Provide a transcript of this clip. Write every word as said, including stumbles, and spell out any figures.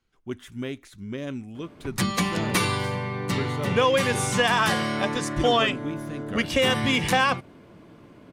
which makes men look to themselves. Knowing it's sad at this point, you know, we, we can't be happy.